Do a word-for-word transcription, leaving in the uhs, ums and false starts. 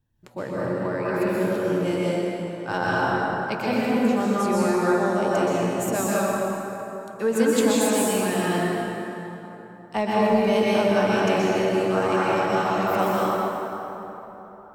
important or you feel needed. Uh, it kind of becomes your whole identity. So it was interesting when every bit of my identity, like, I felt